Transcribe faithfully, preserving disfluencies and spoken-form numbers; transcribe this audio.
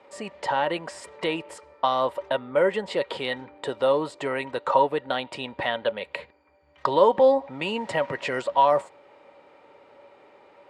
Citing states of emergency akin to those during the COVID nineteen pandemic. Global mean temperatures are